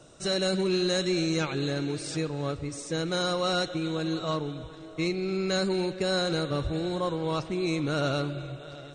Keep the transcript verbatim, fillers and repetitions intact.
له الذي يعلم السر في السماوات والأرض إنه كان غفورا رحيما.